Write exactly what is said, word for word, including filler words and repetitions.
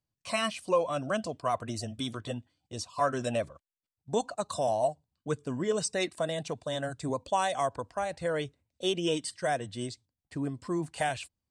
Cash flow on rental properties in Beaverton is harder than ever. Book a call with the Real Estate Financial Planner to apply our proprietary eighty-eight strategies to improve cash flow.